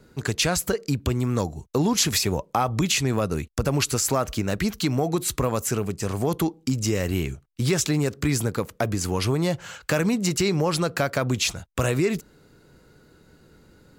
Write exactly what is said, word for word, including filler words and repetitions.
часто и понемногу. Лучше всего обычной водой, потому что сладкие напитки могут спровоцировать рвоту и диарею. Если нет признаков обезвоживания, кормить детей можно как обычно. Проверить